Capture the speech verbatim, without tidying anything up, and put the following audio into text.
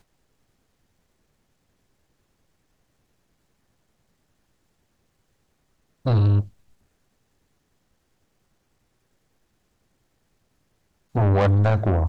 อืมโหอันน่ากลัว